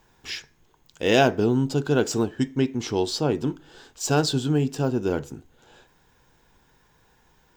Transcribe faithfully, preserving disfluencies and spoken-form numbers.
Eğer ben onu takarak sana hükmetmiş olsaydım, sen sözüme itaat ederdin.